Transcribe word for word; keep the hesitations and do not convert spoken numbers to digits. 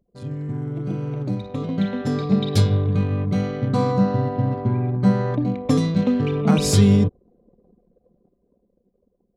I see